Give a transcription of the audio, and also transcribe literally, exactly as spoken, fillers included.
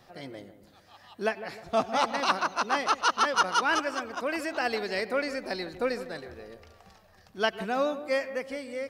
कहीं नहीं लग नहीं नहीं नहीं नहीं भगवान के संग थोड़ी सी ताली बजाइए थोड़ी सी ताली थोड़ी सी ताली बजाइए। लखनऊ के देखिए ये